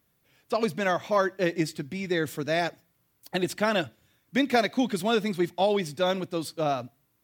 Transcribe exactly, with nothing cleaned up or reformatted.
It's always been our heart uh, is to be there for that. And it's kind of been kind of cool because one of the things we've always done with those uh,